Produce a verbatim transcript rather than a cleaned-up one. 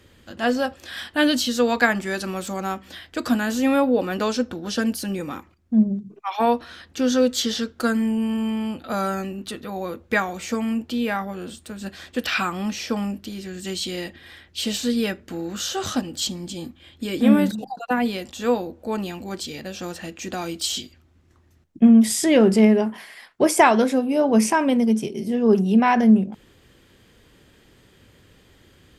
但是但是其实我感觉怎么说呢，就可能是因为我们都是独生子女嘛。嗯然后就是其实跟嗯、就就我表兄弟啊，或者是就是就堂兄弟，就是这些，其实也不是很亲近，也因为从小嗯到大也只有过年过节的时候才聚到一起。嗯，是有这个。我小的时候，因为我上面那个姐姐就是我姨妈的女儿。